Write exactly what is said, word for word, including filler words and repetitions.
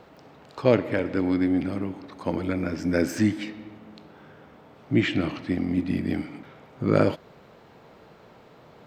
کار کرده بودیم، اینها رو کاملا از نزدیک میشناختیم، میدیدیم و